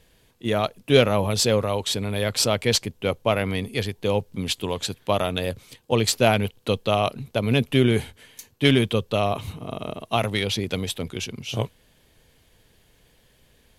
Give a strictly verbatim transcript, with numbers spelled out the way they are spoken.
ja työrauhan seurauksena ne jaksaa keskittyä paremmin ja sitten oppimistulokset paranee. Oliko tämä nyt tota, tämmöinen tyly, tyly tota, arvio siitä, mistä on kysymys? No.